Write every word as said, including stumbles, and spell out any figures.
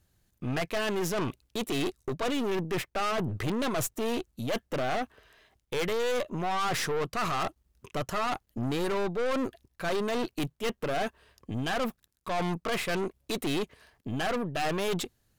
मेकानिज़म् इति उपरि निर्दिष्टात् भिन्नमस्ति, यत्र एडेमाशोथः तथा नेरोबोन् कैनल् इत्यत्र नर्व् कम्प्रेशन् इति नर्व् डैमेज्